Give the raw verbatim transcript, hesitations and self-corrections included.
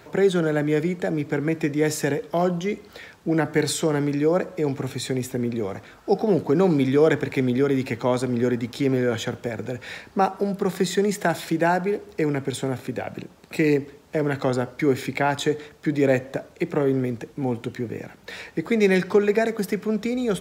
preso nella mia vita mi permette di essere oggi una persona migliore e un professionista migliore, o comunque non migliore perché migliore di che cosa, migliore di chi è meglio lasciar perdere, ma un professionista affidabile e una persona affidabile, che è una cosa più efficace, più diretta e probabilmente molto più vera. E quindi nel collegare questi puntini io